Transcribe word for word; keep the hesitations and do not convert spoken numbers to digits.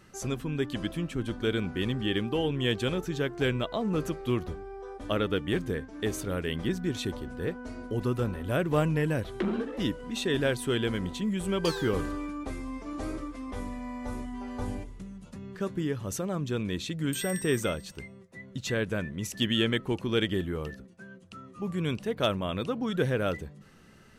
Sınıfımdaki bütün çocukların benim yerimde olmaya can atacaklarını anlatıp durdu. Arada bir de esrarengiz bir şekilde "Odada neler var neler" deyip bir şeyler söylemem için yüzüme bakıyordu. Kapıyı Hasan amcanın eşi Gülşen teyze açtı. İçeriden mis gibi yemek kokuları geliyordu. Bugünün tek armağanı da buydu herhalde.